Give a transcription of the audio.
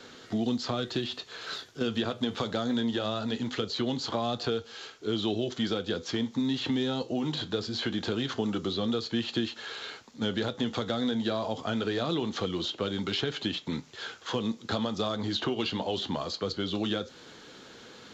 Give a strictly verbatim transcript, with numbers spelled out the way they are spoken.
Spuren zeitigt. Wir hatten im vergangenen Jahr eine Inflationsrate so hoch wie seit Jahrzehnten nicht mehr. Und, das ist für die Tarifrunde besonders wichtig, wir hatten im vergangenen Jahr auch einen Reallohnverlust bei den Beschäftigten von, kann man sagen, historischem Ausmaß, was wir so ja